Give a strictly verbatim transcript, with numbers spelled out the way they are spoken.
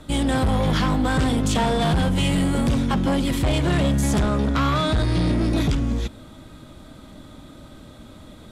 You know how much I love you. I put your favorite song on.